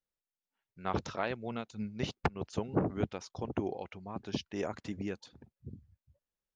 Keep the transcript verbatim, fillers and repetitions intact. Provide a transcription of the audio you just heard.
Nach drei Monaten Nichtbenutzung wird das Konto automatisch deaktiviert.